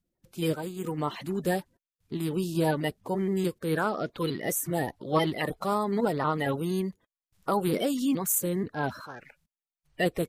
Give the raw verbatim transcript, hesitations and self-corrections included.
غير محدودة لويامكم قراءة الأسماء والأرقام والعناوين أو أي نص آخر.